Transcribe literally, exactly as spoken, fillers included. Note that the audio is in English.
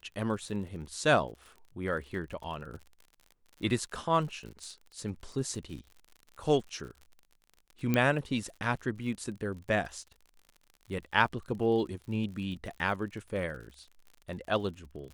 Emerson himself we are here to honor. It is conscience, simplicity, culture, humanity's attributes at their best, yet applicable if need be to average affairs and eligible